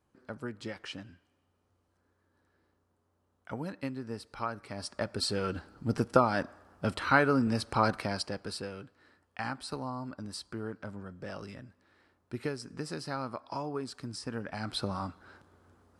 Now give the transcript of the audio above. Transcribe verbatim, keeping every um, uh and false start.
of rejection. I went into this podcast episode with the thought of titling this podcast episode Absalom and the Spirit of Rebellion, because this is how I've always considered Absalom.